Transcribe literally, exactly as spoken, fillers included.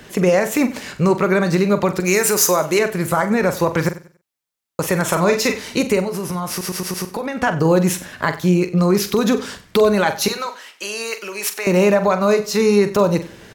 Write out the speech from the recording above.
S B S, no programa de língua portuguesa. Eu sou a Beatriz Wagner, a sua apresentadora você nessa noite, e temos os nossos comentadores aqui no estúdio, Tony Latino e Luiz Pereira. Boa noite, Tony.